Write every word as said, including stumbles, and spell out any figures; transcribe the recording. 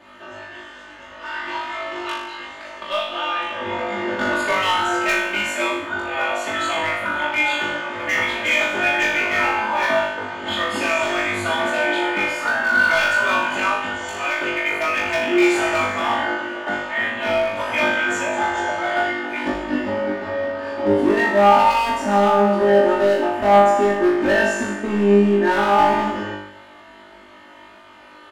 There are times when I let my thoughts get the best of me now.